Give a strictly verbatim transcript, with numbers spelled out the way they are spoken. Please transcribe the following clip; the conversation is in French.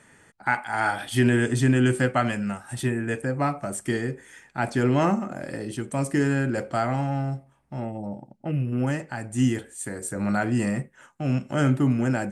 Ah, ah, je ne, je ne le fais pas maintenant. Je ne le fais pas parce que actuellement, euh, je pense que les parents ont, ont moins à dire. C'est, c'est mon avis, hein. Ont, ont un peu moins à